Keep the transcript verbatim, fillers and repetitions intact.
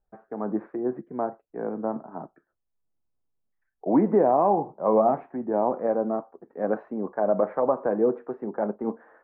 que é uma defesa e que marque que é andar rápido. O ideal, eu acho que o ideal era, na, era assim, o cara baixar o batalhão, tipo assim, o cara tem o,